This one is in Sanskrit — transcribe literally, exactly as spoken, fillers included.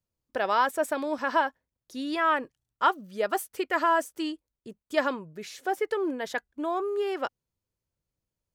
प्रवाससमूहः कियान् अव्यवस्थितः अस्ति इत्यहं विश्वसितुं न शक्नोम्येव।